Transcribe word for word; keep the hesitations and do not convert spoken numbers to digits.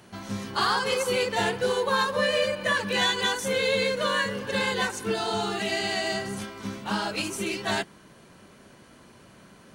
A visitar tu guagüita que ha nacido entre las flores. A visitar